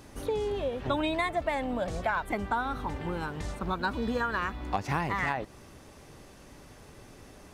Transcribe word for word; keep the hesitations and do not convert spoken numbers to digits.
ตรงนี้น่าจะเป็นเหมือนกับเซ็นเตอร์ของเมืองสำหรับนักท่องเที่ยวนะอ๋อใช่ใช่